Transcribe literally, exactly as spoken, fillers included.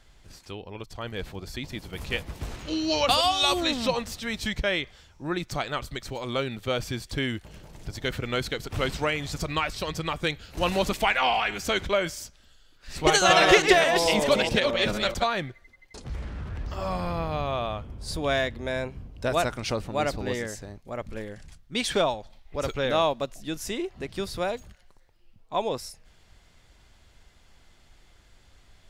There's still a lot of time here for the C Ts with a kit. Ooh, it's oh. a lovely shot on Stewie two K. Really tighten out Mixwell alone versus two. Does he go for the no-scopes at close range? That's a nice shot into nothing. One more to fight. Oh, he was so close. Swag he doesn't have a kit, Jess. He's got the kit, but he doesn't have time. Ah, Swag, man. That what, second shot from what Mixwell a player. was insane. What a player. Mixwell, what so, a player. No, but you see, they kill Swag. Almost.